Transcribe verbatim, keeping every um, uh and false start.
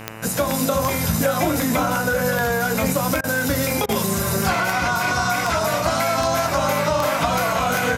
Escondo y aún mi madre no sabe de mí.